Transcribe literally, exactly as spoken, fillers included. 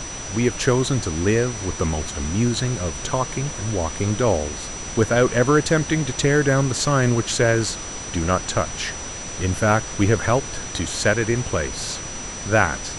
We have chosen to live with the most amusing of talking and walking dolls, without ever attempting to tear down the sign which says, "Do not touch." In fact, we have helped to set it in place. That